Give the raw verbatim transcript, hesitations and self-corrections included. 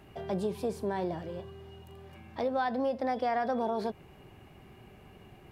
अजीब सी स्माइल आ रही है। अरे वो आदमी इतना कह रहा था भरोसा